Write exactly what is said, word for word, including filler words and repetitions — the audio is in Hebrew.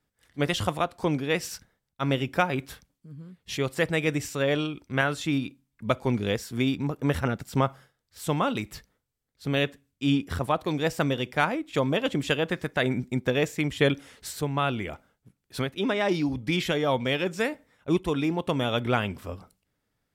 זאת אומרת, יש חברת קונגרס אמריקאית, שיוצאת נגד ישראל מאז שהיא בקונגרס, והיא מכנה את עצמה סומלית. זאת אומרת, היא חברת קונגרס אמריקאית, שאומרת שמשרתת את האינטרסים של סומליה. זאת אומרת, אם היה יהודי שהיה אומר את זה, היו תולים אותו מהרגליים כבר.